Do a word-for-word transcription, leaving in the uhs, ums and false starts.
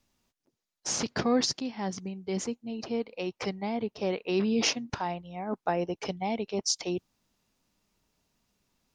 Sikorsky has been designated a Connecticut aviation pioneer by the Connecticut State.